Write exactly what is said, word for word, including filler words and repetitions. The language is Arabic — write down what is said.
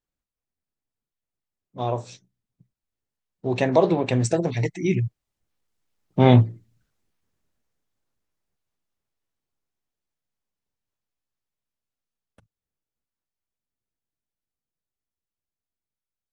ما اعرفش. وكان برضه كان مستخدم حاجات تقيله. امم.